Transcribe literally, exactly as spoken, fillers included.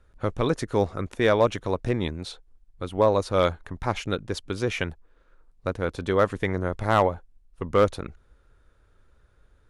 Her political and theological opinions, as well as her compassionate disposition, led her to do everything in her power for Burton.